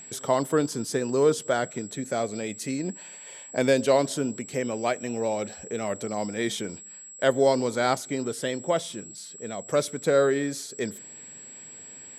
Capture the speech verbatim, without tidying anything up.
this conference in Saint Louis back in two thousand eighteen, and then Johnson became a lightning rod in our denomination. Everyone was asking the same questions in our presbyteries, in